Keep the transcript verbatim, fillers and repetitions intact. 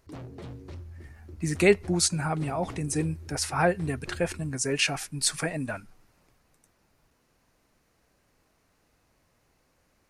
Diese Geldbußen haben ja auch den Sinn, das Verhalten der betreffenden Gesellschaften zu verändern.